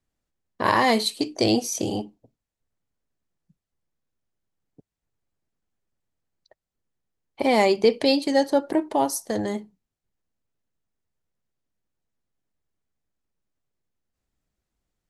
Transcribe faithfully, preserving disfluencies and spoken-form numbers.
Ah, acho que tem, sim. É, aí depende da tua proposta, né?